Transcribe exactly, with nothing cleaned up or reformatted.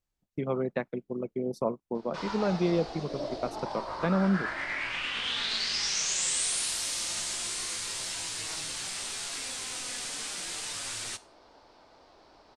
কিভাবে ট্যাকেল করলা, কিভাবে সলভ করবা, এগুলো দিয়ে আর কি মোটামুটি কাজটা চলে, তাই না বন্ধু?